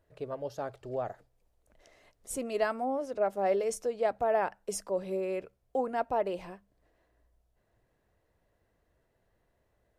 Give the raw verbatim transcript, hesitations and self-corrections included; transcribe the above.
que vamos a actuar. Si miramos, Rafael, esto ya para escoger una pareja,